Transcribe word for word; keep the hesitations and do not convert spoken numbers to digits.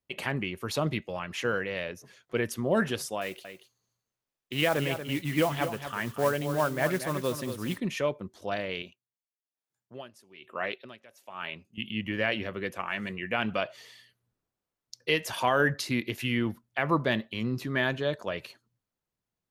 it can be for some people, I'm sure it is, but it's more just like, like you got to make, you, you don't have the time for it anymore. And Magic's one of those things where you can show up and play once a week, right? And like, that's fine. You, you do that, you have a good time and you're done. But it's hard to, if you've ever been into Magic, like